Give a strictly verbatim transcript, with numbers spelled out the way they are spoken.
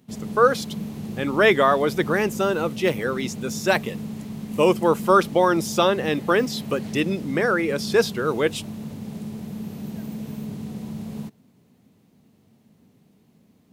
the first, and Rhaegar was the grandson of Jaehaerys the second. Both were firstborn son and prince, but didn't marry a sister, which...